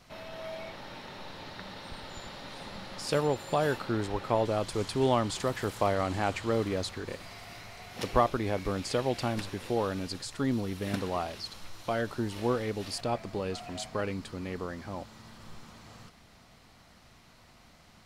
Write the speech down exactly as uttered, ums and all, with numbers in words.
Several fire crews were called out to a two-alarm structure fire on Hatch Road yesterday. The property had burned several times before and is extremely vandalized. Fire crews were able to stop the blaze from spreading to a neighboring home.